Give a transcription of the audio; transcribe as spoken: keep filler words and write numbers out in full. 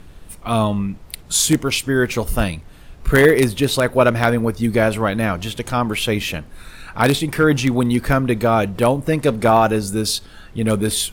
um, super spiritual thing. Prayer is just like what I'm having with you guys right now, just a conversation. I just encourage you, when you come to God, don't think of God as this, you know, this